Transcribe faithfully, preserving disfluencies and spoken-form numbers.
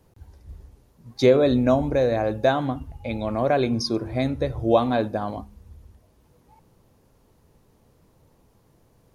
Lleva el nombre de Aldama en honor al insurgente Juan Aldama.